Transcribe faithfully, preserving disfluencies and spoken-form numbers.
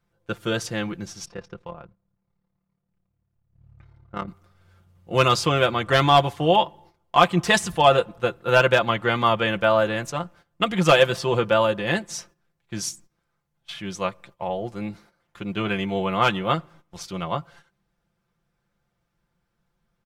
the first-hand witnesses testified. Um, when I was talking about my grandma before, I can testify that, that, that about my grandma being a ballet dancer, not because I ever saw her ballet dance, because she was like old and couldn't do it anymore when I knew her, or still know her.